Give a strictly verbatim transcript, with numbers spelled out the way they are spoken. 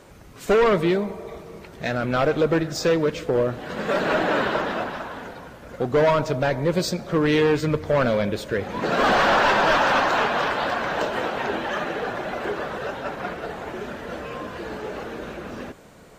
Four of you, and I'm not at liberty to say which four, will go on to magnificent careers in the porno industry.